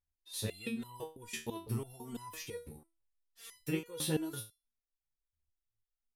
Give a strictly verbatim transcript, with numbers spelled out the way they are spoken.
se jednalo už o druhou návštěvu. Triko se navzdory